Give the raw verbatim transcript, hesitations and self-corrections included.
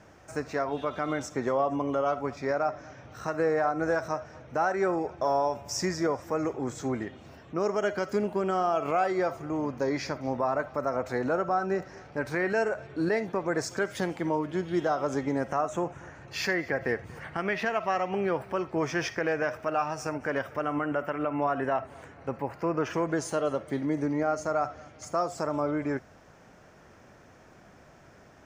چې هغو په کمنټس کې جواب موږ له راکړو چې یاره ښه دی یا نه دی ښه دا یو څیز یو خپل اصول نور به د کتونکو نه رای اخلو د عشق مبارک په دغه ټریلر باندې د ټریلر لینک په ډسکرپشن کې موجود وي د هغه ځای نه تاسو شی کته همیشه لپاره موږ یو خپل کوشش کړی د خپل حسم کړی خپل منډه تر لم والده د پښتو د شوبې سره د فلمي دنیا سره ستاسو سره ما ویډیو